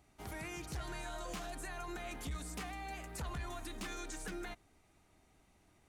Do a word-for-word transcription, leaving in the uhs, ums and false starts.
Tell me all the words that'll make you stay. Tell me what to do just to make